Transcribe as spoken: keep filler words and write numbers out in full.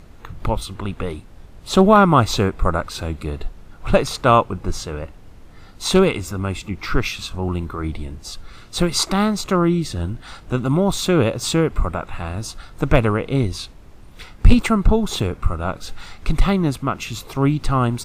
could possibly be. So why are my suet products so good? Well, let's start with the suet. Suet is the most nutritious of all ingredients, so it stands to reason that the more suet a suet product has, the better it is. Peter and Paul suet products contain as much as three times